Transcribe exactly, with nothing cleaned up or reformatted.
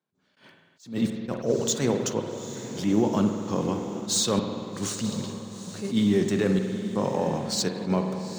Men i fire år, tre år, tror jeg, lever undercover som profil okay. i det der med at sætte dem op